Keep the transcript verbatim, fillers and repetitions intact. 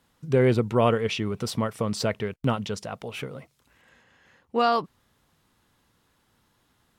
there is a broader issue with the smartphone sector, not just Apple, surely. Well,